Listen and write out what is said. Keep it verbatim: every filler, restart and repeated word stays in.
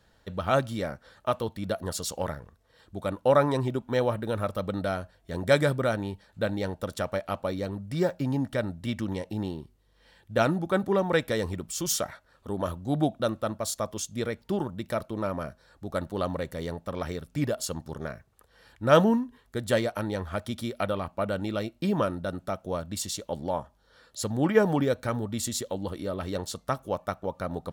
bahagia atau tidaknya seseorang. Bukan orang yang hidup mewah dengan harta benda, yang gagah berani, dan yang tercapai apa yang dia inginkan di dunia ini. Dan bukan pula mereka yang hidup susah, rumah gubuk dan tanpa status direktur di kartu nama. Bukan pula mereka yang terlahir tidak sempurna. Namun, kejayaan yang hakiki adalah pada nilai iman dan takwa di sisi Allah. Semulia-mulia kamu di sisi Allah ialah yang setakwa-takwa kamu kepada